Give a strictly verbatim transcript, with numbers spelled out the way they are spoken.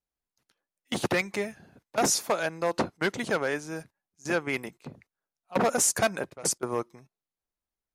Ich denke, das verändert möglicherweise sehr wenig, aber es kann etwas bewirken.